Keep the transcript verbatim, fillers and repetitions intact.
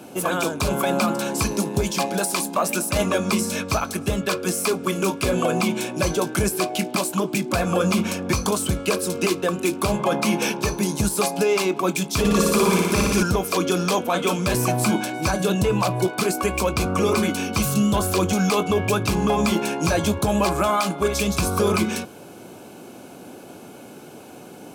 Find your confinement, see the way you bless us past these enemies. Back then they been say we no get money. Now your grace they keep us no be by money. Because we get today them they gone body. They been use us play but you change the story. Thank you Lord for your love and your mercy too. Now your name I go praise, take all the glory. If not for you Lord nobody know me. Now you come around we change the story.